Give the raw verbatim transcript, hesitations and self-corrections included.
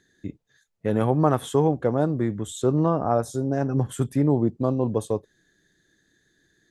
يعني هم نفسهم كمان بيبصوا لنا على اساس ان احنا مبسوطين وبيتمنوا البساطة.